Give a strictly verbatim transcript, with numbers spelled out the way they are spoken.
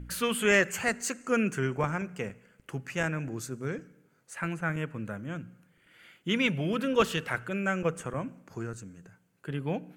극소수의 최측근들과 함께 도피하는 모습을 상상해 본다면 이미 모든 것이 다 끝난 것처럼 보여집니다. 그리고